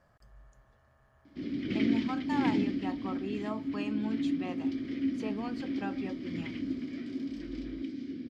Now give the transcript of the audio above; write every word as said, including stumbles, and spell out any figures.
El mejor caballo que ha corrido fue Much Better, según su propia opinión.